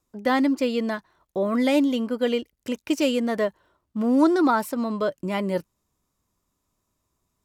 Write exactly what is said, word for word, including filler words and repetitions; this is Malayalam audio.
വാഗ്ദാനം ചെയ്യുന്ന ഓൺലൈൻ ലിങ്കുകളിൽ ക്ലിക്ക് ചെയ്യുന്നത് മൂന്ന് മാസം മുമ്പ് ഞാൻ നിർ